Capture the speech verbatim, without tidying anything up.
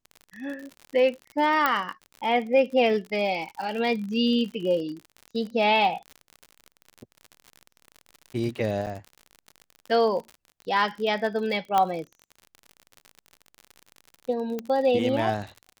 देखा, ऐसे खेलते हैं और मैं जीत गई। ठीक है, ठीक है। तो क्या किया था तुमने प्रॉमिस? तुमको कि देनी है। मैं